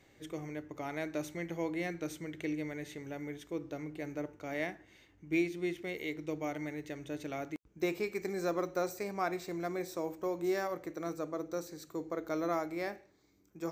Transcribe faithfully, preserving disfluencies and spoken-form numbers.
इसको हमने पकाना है। दस मिनट हो गए हैं। दस मिनट के लिए मैंने शिमला मिर्च को दम के अंदर पकाया है। बीच बीच में एक दो बार मैंने चमचा चला दी। देखिए कितनी ज़बरदस्त से हमारी शिमला मिर्च सॉफ्ट हो गई है और कितना ज़बरदस्त इसके ऊपर कलर आ गया है। जो